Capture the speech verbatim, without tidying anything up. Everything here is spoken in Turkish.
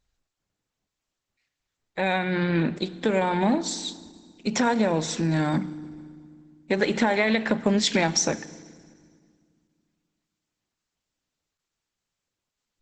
Ee, ilk durağımız İtalya olsun ya. Ya da İtalya ile kapanış mı yapsak?